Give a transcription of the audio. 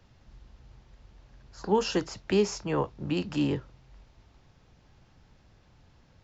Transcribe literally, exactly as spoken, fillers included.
слушать песню беги